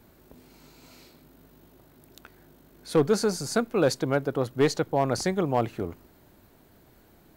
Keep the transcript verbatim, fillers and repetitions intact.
So, this is a simple estimate that was based upon a single molecule.